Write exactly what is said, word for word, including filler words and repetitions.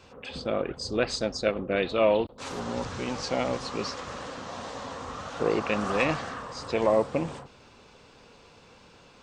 so it's less than seven days old. Two more queen cells with fruit in there, still open.